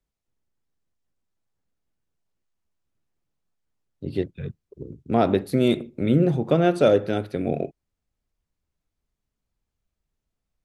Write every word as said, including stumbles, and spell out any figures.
いけたり。まあ別にみんな他のやつは空いてなくても、